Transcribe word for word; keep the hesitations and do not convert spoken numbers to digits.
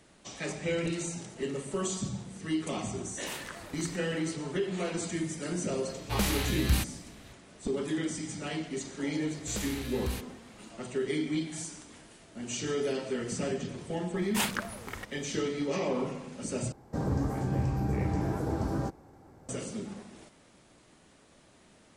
has parodies in the first three classes. These parodies were written by the students themselves to popular tunes. So what you're going to see tonight is creative student work. After eight weeks, I'm sure that they're excited to perform for you and show you our assessment. assessment.